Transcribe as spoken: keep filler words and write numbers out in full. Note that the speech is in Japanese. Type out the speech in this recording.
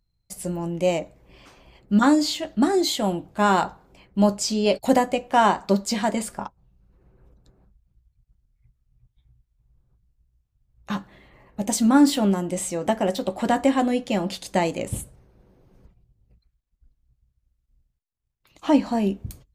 質問で、マンション、マンションか、持ち家、戸建てか、どっち派ですか？あ、私マンションなんですよ。だからちょっと戸建て派の意見を聞きたいです。はいはい。